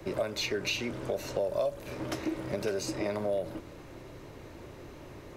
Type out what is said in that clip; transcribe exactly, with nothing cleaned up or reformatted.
The untiered sheep will flow up into this animal